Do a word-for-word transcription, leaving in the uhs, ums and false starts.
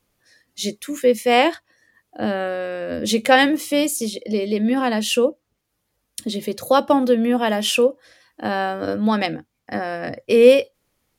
J'ai tout fait faire. Heu, j'ai quand même fait si j les les murs à la chaux. J'ai fait trois pans de murs à la chaux, heu, moi-même, heu et